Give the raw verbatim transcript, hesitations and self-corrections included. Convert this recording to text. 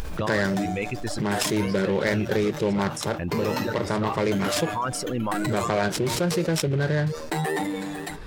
kita yang masih baru entry itu matcha pertama kali masuk bakalan susah sih kan sebenarnya.